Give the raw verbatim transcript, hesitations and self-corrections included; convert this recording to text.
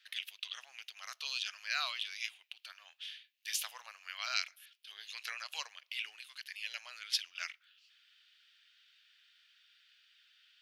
que el fotógrafo me tomara todo, ya no me daba, y yo dije, jueputa, no, de esta forma no me va a dar, tengo que encontrar una forma, y lo único que tenía en la mano era el celular.